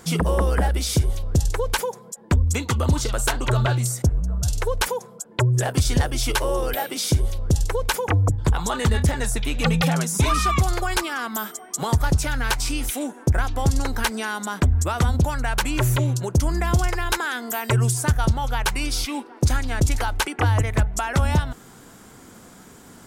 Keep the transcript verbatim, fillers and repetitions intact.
She all labish. Bintu bamushe basandu kambabisi. Labish, labish, oh labish. I'm on in the tennis if you give me currency. Mwisha kongwe nyama, mwaka tiana chifu. Rapa ununka nyama, baba mkonda bifu. Mutunda wena manga, nilusaka Mogadishu. Chanya tika pipa leta balo ya